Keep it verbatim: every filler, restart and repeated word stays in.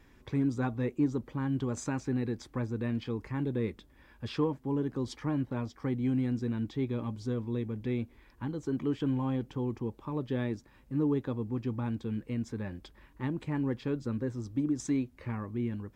claims that there is a plan to assassinate its presidential candidate. A show of political strength as trade unions in Antigua observed Labor Day, and a Saint Lucian lawyer told to apologize in the wake of a Buju Banton incident. I'm Ken Richards, and this is B B C Caribbean Report.